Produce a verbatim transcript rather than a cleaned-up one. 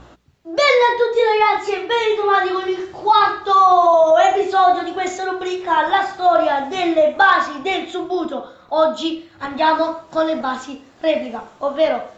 Bella a tutti ragazzi e ben ritrovati con il quarto episodio di questa rubrica, la storia delle basi del Subbuteo. Oggi andiamo con le basi replica, ovvero